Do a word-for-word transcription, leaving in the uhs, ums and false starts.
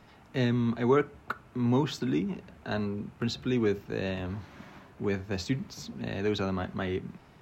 Um, I work mostly and principally with um, with uh, students. Uh, those are my, my